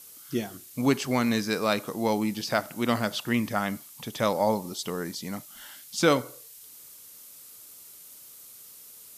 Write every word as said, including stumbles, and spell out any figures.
Yeah. Which one is it like, well, we just have to, we don't have screen time to tell all of the stories, you know? So